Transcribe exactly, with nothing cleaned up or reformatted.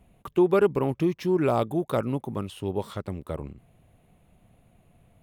اکتوبر برونٛٹھٕے چھُ لاگو کرنُک منصوبہٕ ختٕم کرُن۔